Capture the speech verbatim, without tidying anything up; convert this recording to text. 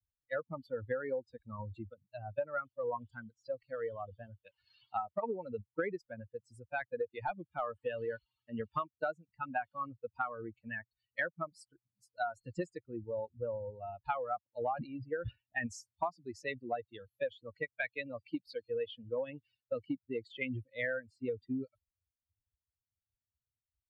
Air pumps are a very old technology, but uh, been around for a long time, but still carry a lot of benefit. Uh, probably one of the greatest benefits is the fact that if you have a power failure and your pump doesn't come back on with the power reconnect, air pumps uh, statistically will will uh, power up a lot easier and possibly save the life of your fish. They'll kick back in, they'll keep circulation going, they'll keep the exchange of air and C O two